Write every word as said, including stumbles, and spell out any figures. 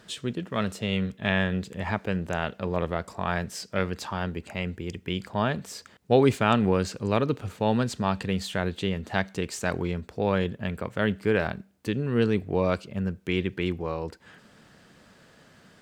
So we did run a team, and it happened that a lot of our clients over time became B two B clients. What we found was a lot of the performance marketing strategy and tactics that we employed and got very good at didn't really work in the B two B world.